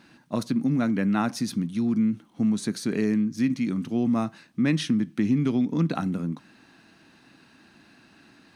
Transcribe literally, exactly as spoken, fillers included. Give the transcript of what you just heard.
aus dem Umgang der Nazis mit Juden, Homosexuellen, Sinti und Roma, Menschen mit Behinderung und anderen.